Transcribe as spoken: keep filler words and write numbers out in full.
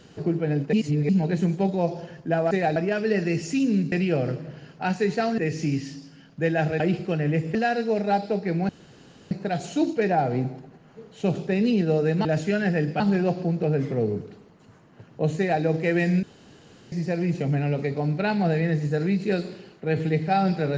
disculpen el tecnicismo, que es un poco la variable desinterior, hace ya un tesis de la raíz con el este largo rato que muestra superávit sostenido de relaciones del más de dos puntos del producto. O sea, lo que vendemos y servicios menos lo que compramos de bienes y servicios reflejado entre